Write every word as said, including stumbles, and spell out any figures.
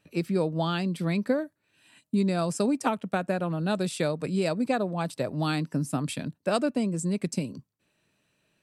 if you're a wine drinker, you know, so we talked about that on another show. But yeah, we got to watch that wine consumption. The other thing is nicotine.